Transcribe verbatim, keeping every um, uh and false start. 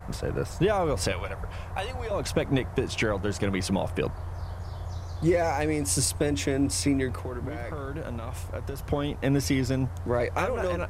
I'll say this. Yeah, I'll say it, whatever. I think we all expect Nick Fitzgerald. There's going to be some off-field. Yeah, I mean, suspension, senior quarterback. We've heard enough at this point in the season. Right. I don't know. And I,